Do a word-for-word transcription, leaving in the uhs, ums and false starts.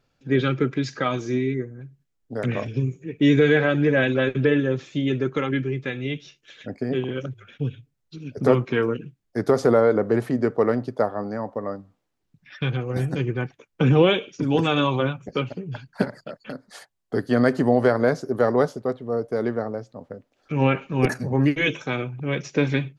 Des gens un peu plus casés. euh. D'accord. Ils avaient ramené la, la belle fille de Colombie-Britannique. Et, OK. euh, Et toi, donc, euh, ouais. et toi, c'est la, la belle-fille de Pologne qui t'a ramené en Pologne. Ouais, exact. Ouais, c'est le monde à l'envers, tout à fait. Donc, il y en a qui vont vers l'est, vers l'ouest, et toi, tu vas t'es allé vers l'est, en fait. Ouais, ouais. Vaut mieux être. euh, Ouais, tout à fait.